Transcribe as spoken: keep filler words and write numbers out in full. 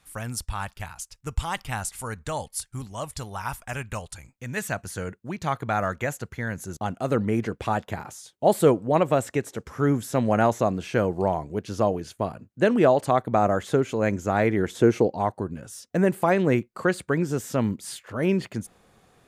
Friends Podcast, the podcast for adults who love to laugh at adulting. In this episode, we talk about our guest appearances on other major podcasts. Also, one of us gets to prove someone else on the show wrong, which is always fun. Then we all talk about our social anxiety or social awkwardness. And then finally, Chris brings us some strange cons-